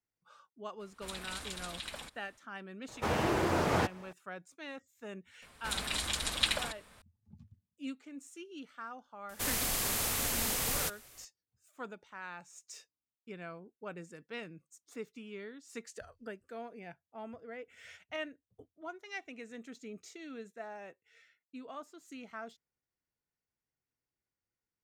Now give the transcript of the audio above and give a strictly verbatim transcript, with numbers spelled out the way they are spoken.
what was going on, you know, that time in Michigan, time with Fred Smith, and um, but you can see how hard he worked for the past, you know, what has it been, fifty years, sixty, like go, yeah, almost right. And one thing I think is interesting too is that you also see how